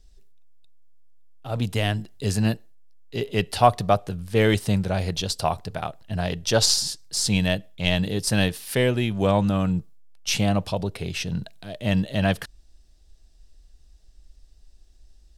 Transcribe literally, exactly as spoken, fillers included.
I'll be damned, isn't it? it? It talked about the very thing that I had just talked about, and I had just seen it, and it's in a fairly well-known channel publication, and and I've